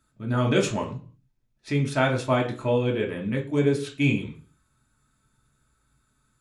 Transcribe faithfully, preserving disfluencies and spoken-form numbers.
But now this one seems satisfied to call it an iniquitous scheme.